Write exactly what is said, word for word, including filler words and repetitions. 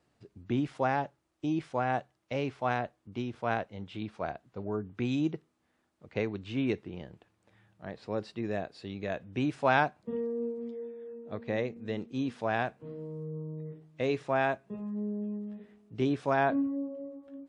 B flat, E flat, A flat, D flat, and G flat. The word bead, okay, with G at the end. All right, so let's do that. So you got B flat, okay, then E flat, A flat, D flat,